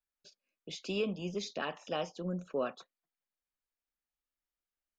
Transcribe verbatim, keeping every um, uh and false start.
bestehen diese Staatsleistungen fort.